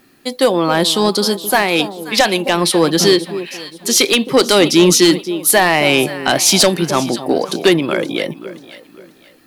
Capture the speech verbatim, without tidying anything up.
对我们来说，就是在就像您刚刚说的，就是这些 input 都已经是在呃稀松平常不过，就对你们而言。